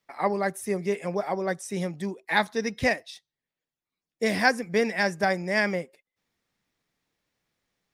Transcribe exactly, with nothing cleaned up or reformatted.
I would like to see him get and what I would like to see him do after the catch. It hasn't been as dynamic